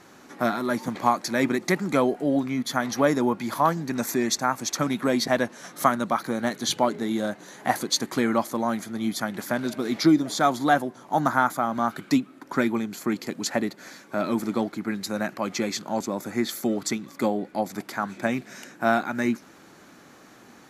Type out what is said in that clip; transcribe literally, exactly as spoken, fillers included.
Uh, at Latham Park today, but it didn't go all Newtown's way. They were behind in the first half as Tony Gray's header found the back of the net despite the uh, efforts to clear it off the line from the Newtown defenders, but they drew themselves level on the half-hour mark. A deep Craig Williams free kick was headed uh, over the goalkeeper into the net by Jason Oswell for his fourteenth goal of the campaign, uh, and they